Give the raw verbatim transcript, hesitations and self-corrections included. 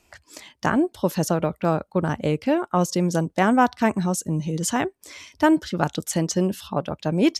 Dann Professor Doktor Gunnar Elke aus dem Sankt Bernward Krankenhaus in Hildesheim. Dann Privatdozentin Frau Doktor Med